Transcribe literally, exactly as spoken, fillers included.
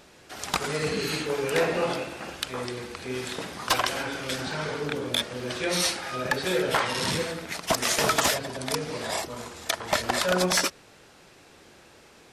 Con este tipo de eventos eh, que estamos organizando junto con la Federación, agradecer a la Federación, el esfuerzo que hace también por, por, por realizarlo.